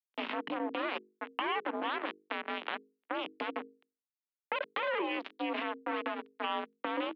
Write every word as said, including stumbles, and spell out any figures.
You have